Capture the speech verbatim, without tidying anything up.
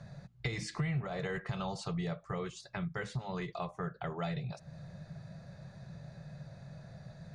A screenwriter can also be approached and personally offered a writing assignment.